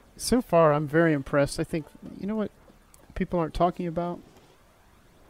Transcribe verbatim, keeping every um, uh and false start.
So far, I'm very impressed. I think, you know what people aren't talking about?